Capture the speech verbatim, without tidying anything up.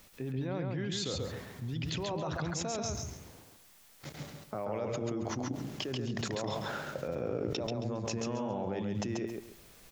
Eh bien, eh bien Gus, Gus, victoire d'Arkansas. Alors là, pour le coup, quelle victoire, euh, quarante vingt et un en réalité.